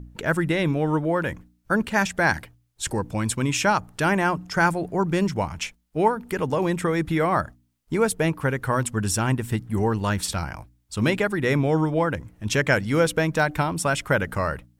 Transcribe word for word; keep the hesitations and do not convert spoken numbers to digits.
Every day more rewarding. Earn cash back. Score points when you shop, dine out, travel, or binge watch. Or get a low intro A P R. U S Bank credit cards were designed to fit your lifestyle. So make every day more rewarding and check out usbank.com slash credit card.